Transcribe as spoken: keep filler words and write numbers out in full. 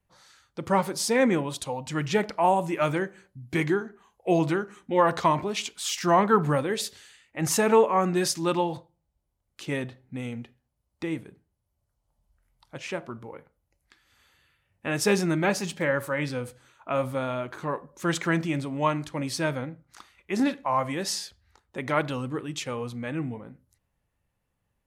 The prophet Samuel was told to reject all of the other, bigger, older, more accomplished, stronger brothers and settle on this little kid named David, a shepherd boy. And it says in the Message paraphrase of, of uh, First Corinthians one twenty-seven, isn't it obvious that God deliberately chose men and women